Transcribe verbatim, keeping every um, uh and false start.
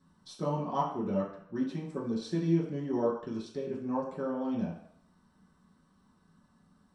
stone aqueduct reaching from the city of New York to the state of North Carolina.